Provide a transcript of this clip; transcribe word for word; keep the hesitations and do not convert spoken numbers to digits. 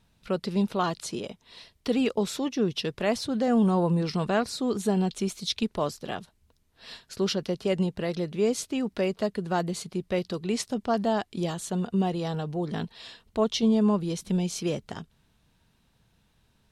protiv inflacije, tri osuđujuće presude u Novom Južnom Velsu za nacistički pozdrav. Slušate tjedni pregled vijesti u petak dvadeset petog listopada, ja sam Marijana Buljan. Počinjemo vijestima iz svijeta.